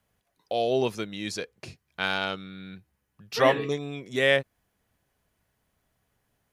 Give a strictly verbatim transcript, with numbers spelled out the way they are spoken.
all of the music. Um, drumming, really? yeah.